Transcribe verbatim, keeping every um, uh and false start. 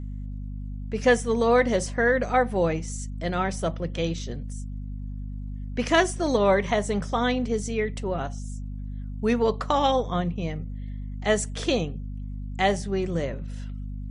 because the Lord has heard our voice and our supplications. Because the Lord has inclined his ear to us, we will call on him as King as we live.